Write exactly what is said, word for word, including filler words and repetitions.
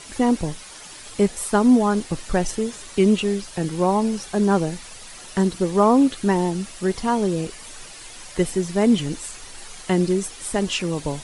Example: if someone oppresses, injures, and wrongs another, and the wronged man retaliates, this is vengeance, and is censurable.